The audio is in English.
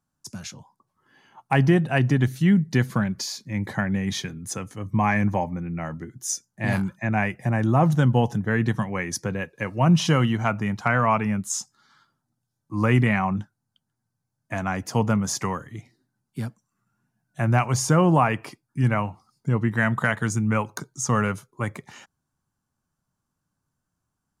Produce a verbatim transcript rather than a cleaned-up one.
special. I did I did a few different incarnations of, of my involvement in Gnarboots. And yeah. and I and I loved them both in very different ways. But at, at one show you had the entire audience lay down and I told them a story. Yep. And that was so like, you know, there'll be graham crackers and milk sort of like